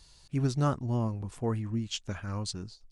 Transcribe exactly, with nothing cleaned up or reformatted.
He was not long before he reached the houses.